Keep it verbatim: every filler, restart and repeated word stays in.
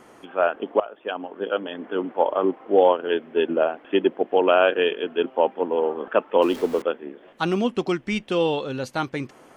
E qua siamo veramente un po' al cuore della fede popolare e del popolo cattolico bavarese. Hanno molto colpito la stampa internazionale